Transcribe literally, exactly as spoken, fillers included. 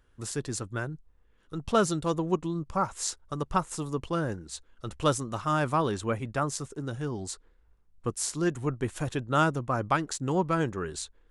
the cities of men, and pleasant are the woodland paths, and the paths of the plains, and pleasant the high valleys where he danceth in the hills. But Slid would be fettered neither by banks nor boundaries,